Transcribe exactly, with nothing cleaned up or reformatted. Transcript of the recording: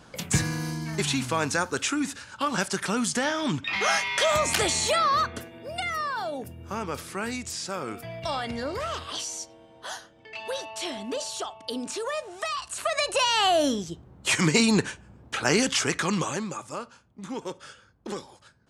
If she finds out the truth, I'll have to close down. Close the shop? No! I'm afraid so. Unless we turn this shop into a vet for the day. You mean play a trick on my mother? Well,